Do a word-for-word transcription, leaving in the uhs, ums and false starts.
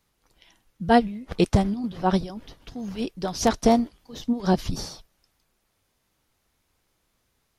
Balu est un nom de variante trouvé dans certaines cosmographies.